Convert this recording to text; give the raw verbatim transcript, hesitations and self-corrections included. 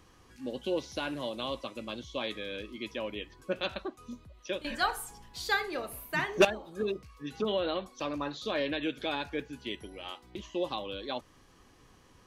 某座山哦，然后长得蛮帅的一个教练。就你知道山有三山是只座，然后长得蛮帅的，那就跟他各自解读啦。一说好了要